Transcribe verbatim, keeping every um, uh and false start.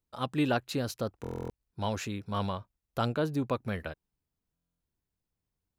आपलीं लागचीं आसतात पळय, मावशी मामा, तांकांच दिवपाक मेळटात.